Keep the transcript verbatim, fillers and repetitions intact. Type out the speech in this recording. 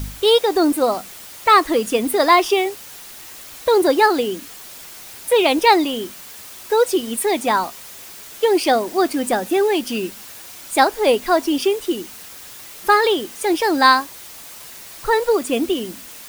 第一个动作，大腿前侧拉伸。动作要领：自然站立，勾起一侧脚，用手握住脚尖位置，小腿靠近身体，发力向上拉，髋部前顶，